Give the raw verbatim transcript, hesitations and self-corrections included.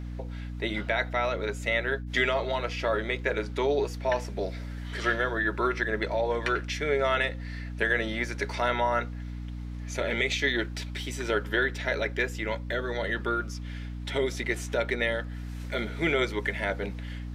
that you backfile it with a sander. Do not want a sharp. You make that as dull as possible, because remember, your birds are going to be all over it, chewing on it. They're going to use it to climb on. So, and make sure your pieces are very tight like this. You don't ever want your birds' toes to get stuck in there. Um, who knows what can happen.